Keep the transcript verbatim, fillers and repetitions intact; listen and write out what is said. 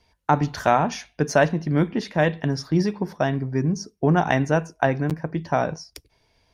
Arbitrage bezeichnet die Möglichkeit eines risikofreien Gewinns ohne Einsatz eigenen Kapitals.